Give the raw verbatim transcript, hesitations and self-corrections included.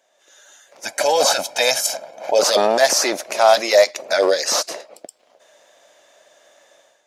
The cause of death was a massive cardiac arrest.